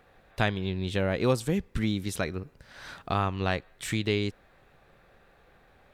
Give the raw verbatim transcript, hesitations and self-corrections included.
time in Indonesia, right? It was very brief. It's like um like three days.